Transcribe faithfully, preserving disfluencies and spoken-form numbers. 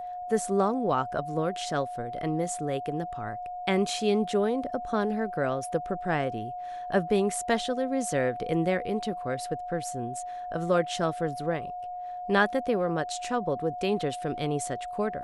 this long walk of Lord Shelford and Miss Lake in the park, and she enjoined upon her girls the propriety of being specially reserved in their intercourse with persons of Lord Shelford's rank, not that they were much troubled with dangers from any such quarter.